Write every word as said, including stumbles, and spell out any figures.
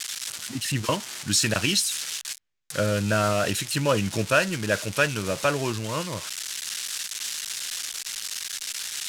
l'écrivain, le scénariste, euh, n'a effectivement une compagne, mais la compagne ne va pas le rejoindre.